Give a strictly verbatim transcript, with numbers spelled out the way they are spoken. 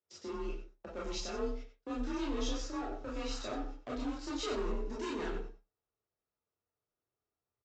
z tymi opowieściami, kończujemy, że są opowieścią o dniu codziennym Gdynia.